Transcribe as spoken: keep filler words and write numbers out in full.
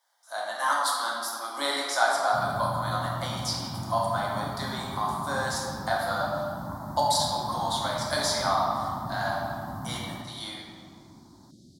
an announcement that we're really excited about that we've got coming on the eighteenth of May. We're doing our first ever obstacle course race, O C R, uh, in the U